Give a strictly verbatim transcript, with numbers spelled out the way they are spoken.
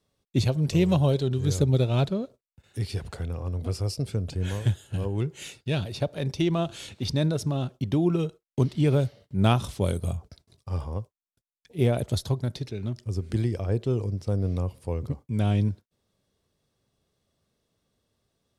Ich habe ein Thema oh, heute und du bist ja der Moderator. Ich habe keine Ahnung. Was hast du denn für ein Thema, Raoul? Ja, ich habe ein Thema, ich nenne das mal Idole und ihre Nachfolger. Aha. Eher etwas trockener Titel, ne? Also Billy Idol und seine Nachfolger. Nein.